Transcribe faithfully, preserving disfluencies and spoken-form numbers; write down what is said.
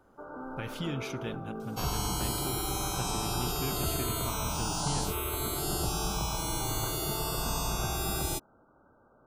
Bei vielen Studenten hat man den Eindruck, dass sie sich nicht wirklich für ihr Fach interessieren.